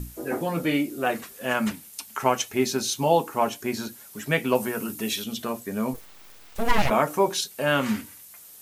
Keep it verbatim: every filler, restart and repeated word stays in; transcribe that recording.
they're going to be like um, crotch pieces, small crotch pieces, which make lovely little dishes and stuff, you know. There you are, folks. Um,